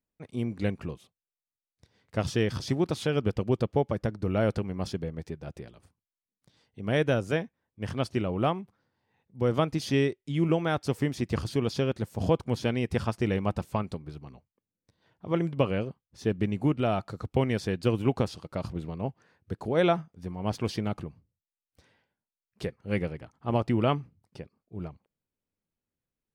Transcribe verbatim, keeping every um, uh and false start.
עם גלן קלוז. כך שחשיבות השרת בתרבות הפופ הייתה גדולה יותר ממה שבאמת ידעתי עליו. עם הידע הזה נכנסתי לאולם, בו הבנתי שיהיו לא מעט צופים שהתייחסו לשרת לפחות כמו שאני התייחסתי לאימת הפנטום בזמנו. אבל מתברר שבניגוד לקקפוניה שג'ורג' לוקאס רקח בזמנו, בקרואלה זה ממש לא שינה כלום. כן, רגע, רגע. אמרתי אולם? כן, אולם.